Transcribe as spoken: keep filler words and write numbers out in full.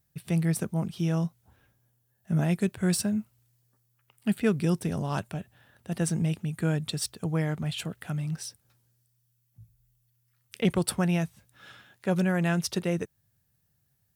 My fingers that won't heal. Am I a good person? I feel guilty a lot, but that doesn't make me good, just aware of my shortcomings. April twentieth. Governor announced today that